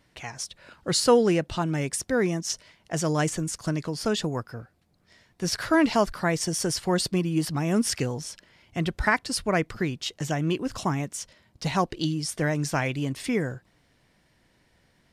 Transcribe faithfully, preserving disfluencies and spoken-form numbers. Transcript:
cast, or solely upon my experience as a licensed clinical social worker. This current health crisis has forced me to use my own skills and to practice what I preach as I meet with clients to help ease their anxiety and fear.